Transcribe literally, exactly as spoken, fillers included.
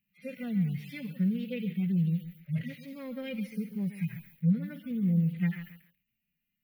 世界に足を踏み入れるたびに、私が覚える崇高さ、物のけにも似た